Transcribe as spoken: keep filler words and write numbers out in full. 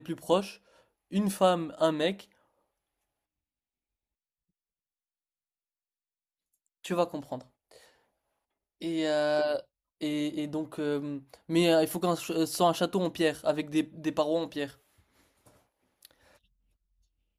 plus proche, une femme, un mec, tu vas comprendre. Et, euh, et, et donc, euh, mais euh, il faut qu'on soit un château en pierre, avec des, des parois en pierre.